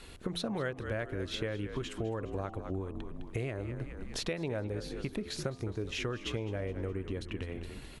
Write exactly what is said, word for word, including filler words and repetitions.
From somewhere at the back of the shed, he pushed forward a block of wood, and, standing on this, he fixed something to the short chain I had noted yesterday.